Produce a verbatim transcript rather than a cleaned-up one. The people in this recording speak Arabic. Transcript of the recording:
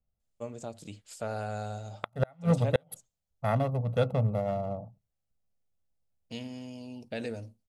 الألوان بتاعته دي. ف كده أنت عامل متخيل؟ روبوتات، عامل روبوتات ولا؟ مم، غالبا.